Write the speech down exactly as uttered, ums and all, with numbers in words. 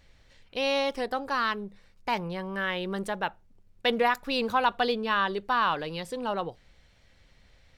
เอ๊ะเธอต้องการแต่งยังไงมันจะแบบเป็น drag queen เข้ารับปริญญาหรือเปล่าอะไรเงี้ยซึ่งเราเราบอก